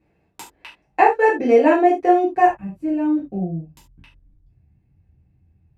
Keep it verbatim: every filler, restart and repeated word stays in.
Eƒe bli la mete ŋu ka ati la ŋu o.